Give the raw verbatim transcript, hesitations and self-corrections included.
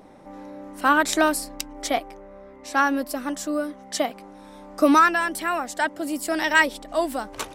Fahrradschloss, check. Stahlmütze, Handschuhe, check. Commander an Tower, Startposition erreicht, over.